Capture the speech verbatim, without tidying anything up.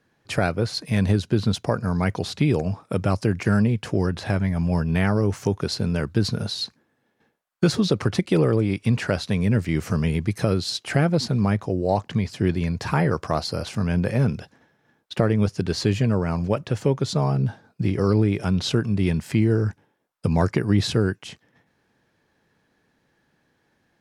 Travis and his business partner Michael Steele about their journey towards having a more narrow focus in their business. This was a particularly interesting interview for me because Travis and Michael walked me through the entire process from end to end, starting with the decision around what to focus on, the early uncertainty and fear, the market research.